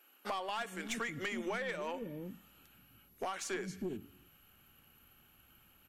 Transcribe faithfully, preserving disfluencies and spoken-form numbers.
my life and treat me well. Watch this.